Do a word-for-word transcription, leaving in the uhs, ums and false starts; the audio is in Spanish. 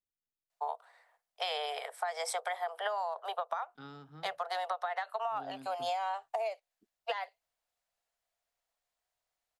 Eh, falleció, por ejemplo, mi papá, eh, porque mi papá era como claro. el que unía, eh, claro,